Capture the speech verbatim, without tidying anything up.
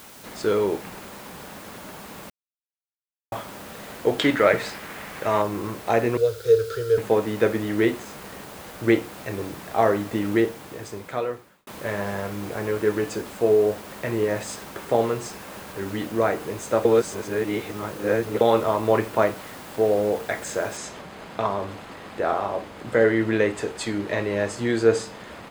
So, okay drives. Um, I didn't want to pay the premium for the W D rates, rate and then R E D rate as in color. And I know they're rated for N A S performance, the read write and stuff. They're uh, modified for access. Um, they are very related to N A S users.